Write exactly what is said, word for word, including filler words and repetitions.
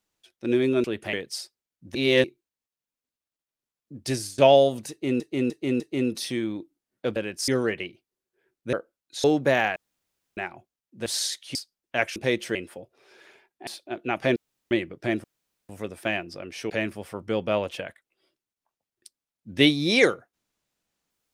the New England Patriots, it dissolved in, in, in, into a bit of obscurity. They're so bad now. The excuse actually painful. Not painful for me, but painful for the fans. I'm sure painful for Bill Belichick. The year